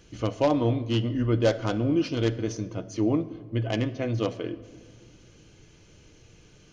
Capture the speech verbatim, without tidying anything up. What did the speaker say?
die Verformung gegenüber der kanonischen Repräsentation mit einem Tensorfeld.